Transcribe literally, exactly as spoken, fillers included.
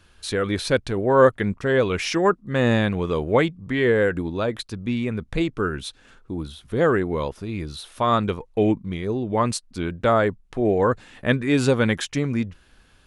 Sally set to work and trailed a short man with a white beard who likes to be in the papers, who is very wealthy, is fond of oatmeal, wants to die poor, and is of an extremely